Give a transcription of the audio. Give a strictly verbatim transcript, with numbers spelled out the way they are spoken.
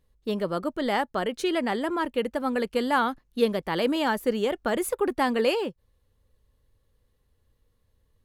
எங்க வகுப்புல பரீட்சைல நல்ல மார்க் எடுத்தவங்களுக்கெல்லாம் எங்க தலைமை ஆசிரியர் பரிசு குடுத்தாங்களே...